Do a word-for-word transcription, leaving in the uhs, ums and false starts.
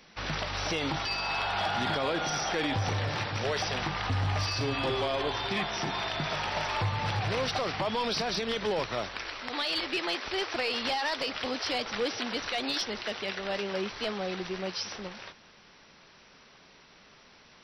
семь. Николай Цискоридзе. восемь. Сумма баллов тридцать. Ну что ж, по-моему, совсем неплохо. Ну, мои любимые цифры, и я рада их получать. восемь бесконечность, как я говорила, и семь мое любимое число.